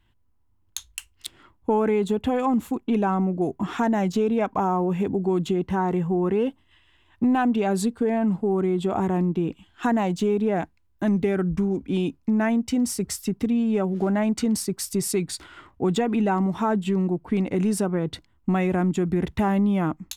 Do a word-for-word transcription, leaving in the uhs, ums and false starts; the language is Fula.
Horeejo toy on fuɗɗi laamugo ha Nigeria ɓaawo heɓugo jetaare hore. Nnamdi Azikiwe on horeejo arande ha Nigeria nder duuɓi nineteen sixty-three yahugo nineteen sixty-six. O jaɓi laamu ha jungo Queen Elizabeth Mairamjo Birtaniya.